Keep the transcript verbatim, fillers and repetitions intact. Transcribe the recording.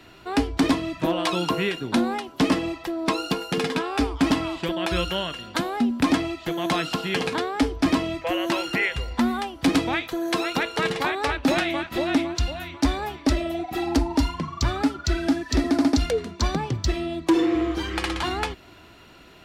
Ai, preto. Fala no ouvido. Ai, preto. Ai, preto. Chama meu nome. Ai, preto. Chama baixinho. Ai, preto. Fala no ouvido. Ai, preto. Vai, vai, vai, vai, vai, vai, vai, vai. Ai, preto. Ai, preto. Ai, preto. Ai.